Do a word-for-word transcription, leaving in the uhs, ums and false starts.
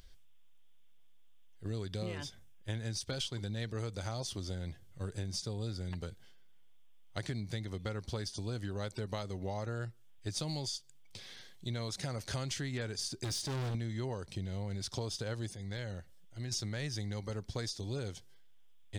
It really does. Yeah. And, and especially the neighborhood the house was in, or and still is in, but I couldn't think of a better place to live. You're right there by the water. It's almost, you know, it's kind of country, yet it's, it's still in New York, you know, and it's close to everything there. I mean, it's amazing. No better place to live.